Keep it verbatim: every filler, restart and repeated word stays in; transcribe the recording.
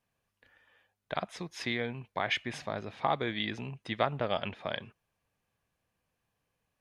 Dazu zählen beispielsweise Fabelwesen, die Wanderer anfallen.